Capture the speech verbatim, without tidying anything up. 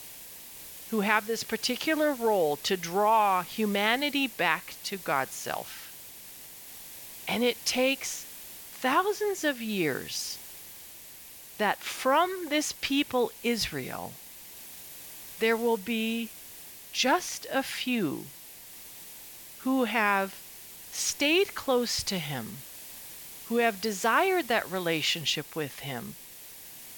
who have this particular role to draw humanity back to God's self. And it takes thousands of years that from this people Israel, there will be just a few who have stayed close to him, who have desired that relationship with him,